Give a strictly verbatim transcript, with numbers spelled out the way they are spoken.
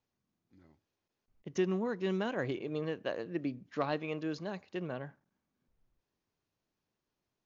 No. It didn't work. It didn't matter. He, I mean, it, it'd be driving into his neck. It didn't matter.